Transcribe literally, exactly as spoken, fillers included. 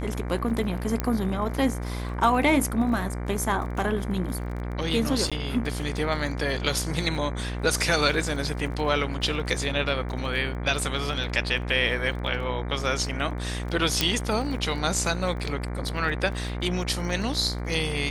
el tipo de contenido que se consume ahora es, ahora es como más pesado para los niños. Oye, no, yo. sí, definitivamente, los mínimo, los creadores en ese tiempo a lo mucho lo que hacían era como de darse besos en el cachete de juego, cosas así, ¿no? Pero sí, estaba mucho más sano que lo que consumen ahorita y mucho menos, eh,